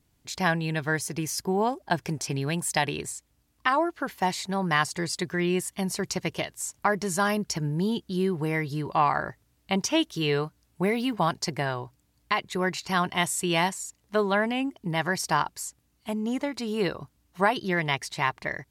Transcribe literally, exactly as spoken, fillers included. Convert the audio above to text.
Georgetown University School of Continuing Studies. Our professional master's degrees and certificates are designed to meet you where you are and take you where you want to go. At Georgetown S C S, the learning never stops, and neither do you. Write your next chapter